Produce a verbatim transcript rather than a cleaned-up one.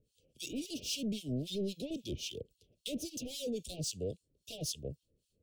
But you should be really good this year. It's entirely possible, possible,